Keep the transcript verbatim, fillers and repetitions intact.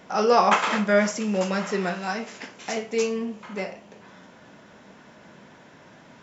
a lot of embarrassing moments in my life I think that